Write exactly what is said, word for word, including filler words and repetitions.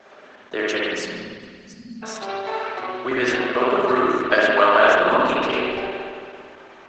Their chickens. We visit both the roof as well as the monkey cave.